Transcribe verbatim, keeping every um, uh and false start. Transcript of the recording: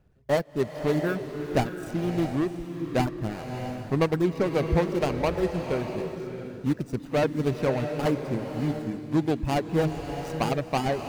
active trader dot c m e group dot com. Remember, new shows are posted on Mondays and Thursdays. You can subscribe to the show on iTunes, YouTube, Google Podcasts, Spotify,